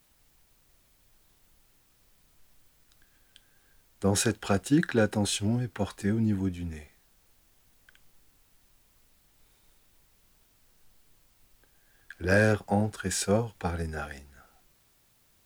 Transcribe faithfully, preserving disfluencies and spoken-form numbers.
Dans cette pratique, l'attention est portée au niveau du nez. L'air entre et sort par les narines.